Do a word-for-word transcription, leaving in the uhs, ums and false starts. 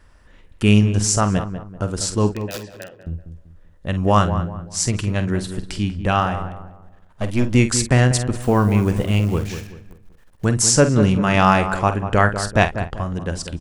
gained the summit of a sloping mountain, and one, sinking under his fatigue, died. I viewed the expanse before me with anguish, when suddenly my eye caught a dark speck upon the dusky